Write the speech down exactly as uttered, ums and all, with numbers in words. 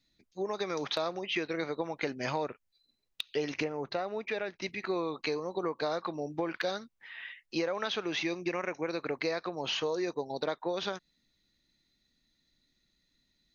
uno que me gustaba mucho y otro que fue como que el mejor. El que me gustaba mucho era el típico que uno colocaba como un volcán y era una solución, yo no recuerdo, creo que era como sodio con otra cosa